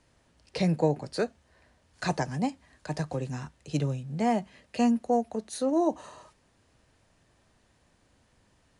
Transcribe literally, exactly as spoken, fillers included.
肩甲骨、肩がね肩こりがひどいんで肩甲骨を